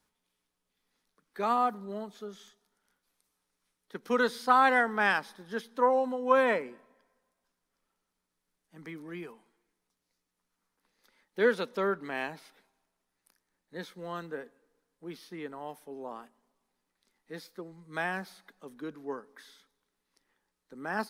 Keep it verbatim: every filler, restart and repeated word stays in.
God wants us to put aside our masks, to just throw them away and be real. There's a third mask. This one that we see an awful lot. It's the mask of good works. The mask